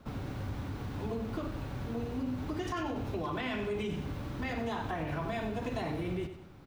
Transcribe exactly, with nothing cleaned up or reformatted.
มึงก็มึงมึงก็ช่างหัวแม่มึงไปดิแม่มึงอยากแต่งครับแม่มึงก็ไปแต่งเองดิ